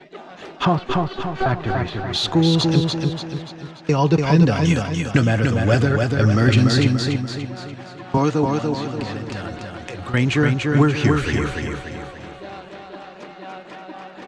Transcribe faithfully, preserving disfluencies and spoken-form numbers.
Hot, hot, hot factories, schools, they all depend on you, no matter the weather, emergency, or the or the get it done. At Grainger, we're here for you.